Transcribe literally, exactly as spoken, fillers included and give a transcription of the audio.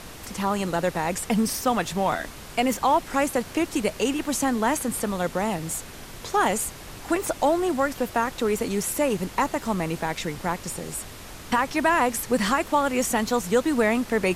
Italian leather bags, and so much more. And is all priced at fifty to eighty percent less than similar brands. Plus, Quince only works with factories that use safe and ethical manufacturing practices. Pack your bags with high-quality essentials you'll be wearing for vacation.